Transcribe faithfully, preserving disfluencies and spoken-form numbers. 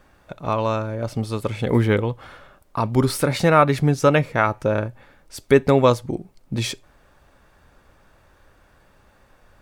ale já jsem se strašně užil a budu strašně rád, když mi zanecháte zpětnou vazbu, když